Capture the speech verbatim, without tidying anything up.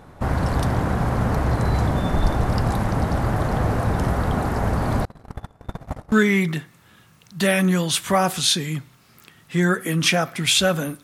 Read Daniel's prophecy here in chapter seven